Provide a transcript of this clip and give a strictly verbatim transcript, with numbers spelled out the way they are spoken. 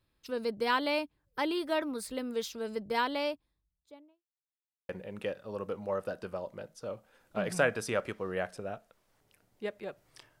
विश्वविद्यालय, अलीगढ़ मुस्लिम विश्वविद्यालय, Chennai and, and get a little bit more of that development. So uh, mm-hmm. excited to see how people react to that. Yep, yep.